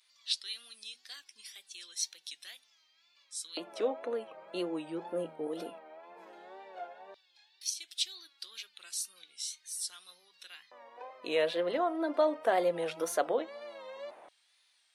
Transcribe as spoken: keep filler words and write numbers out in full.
что ему никак не хотелось покидать свой теплый и уютный улей. Все пчелы тоже проснулись с самого утра и оживленно болтали между собой,